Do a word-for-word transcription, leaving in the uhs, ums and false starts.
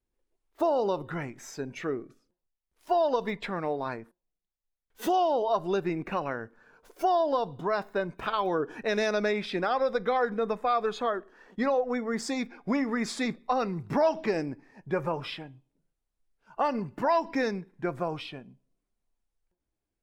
full of grace and truth, full of eternal life, full of living color, full of breath and power and animation out of the garden of the Father's heart. You know what we receive? We receive unbroken devotion. Unbroken devotion.